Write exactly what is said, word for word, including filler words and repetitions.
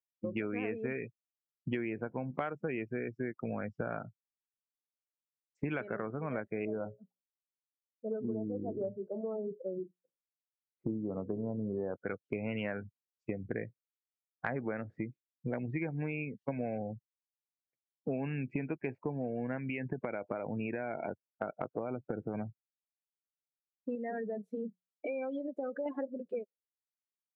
Yo vi Entonces ahí ese, yo vi esa comparsa y ese, ese, como esa, sí, la qué carroza con locura la que que iba. salió, qué locura que salió Y así como de imprevisto. sí, yo no tenía ni idea, pero qué genial. Siempre. Ay, bueno, sí. La música es muy como un, siento que es como un ambiente para, para unir a, a, a- a todas las personas. Sí, la verdad sí. Eh, oye, te tengo que dejar porque